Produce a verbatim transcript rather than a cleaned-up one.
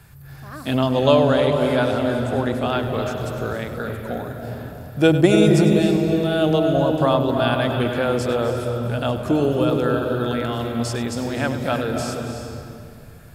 And on the low rate, we got one hundred forty-five bushels per acre of corn. The beans have been a little more problematic because of you know, cool weather early on in the season. We haven't got as